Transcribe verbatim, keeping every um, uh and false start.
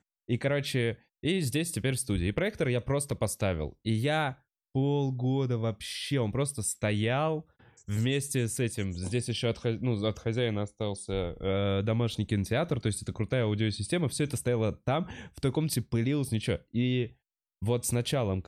И, короче, и здесь теперь студия. И проектор я просто поставил. И я полгода вообще, он просто стоял вместе с этим. Здесь еще от, ну, от хозяина остался э, домашний кинотеатр, то есть это крутая аудиосистема. Все это стояло там, в той комнате пылилось, ничего. И вот с началом